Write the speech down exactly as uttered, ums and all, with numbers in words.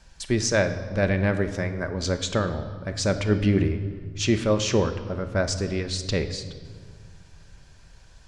To be said that in everything that was external, except her beauty, she fell short of a fastidious taste.